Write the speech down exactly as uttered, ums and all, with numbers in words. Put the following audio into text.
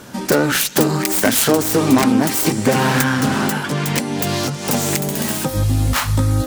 То, что сошел с ума навсегда.